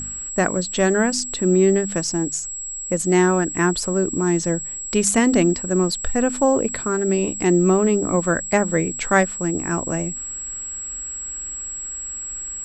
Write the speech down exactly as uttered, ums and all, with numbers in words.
that was generous to munificence is now an absolute miser, descending to the most pitiful economy and moaning over every trifling outlay.